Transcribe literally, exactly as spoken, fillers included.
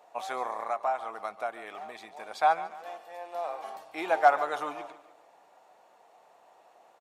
el seu repàs alimentari el més interessant, i la Carme Gasull,